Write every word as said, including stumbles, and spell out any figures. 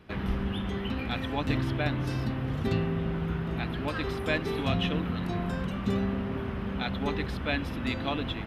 At what expense? At what expense to our children? At what expense to the ecology?